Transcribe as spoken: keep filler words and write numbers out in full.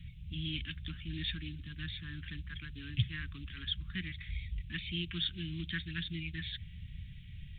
y actuaciones orientadas a enfrentar la violencia contra las mujeres. Así, pues muchas de las medidas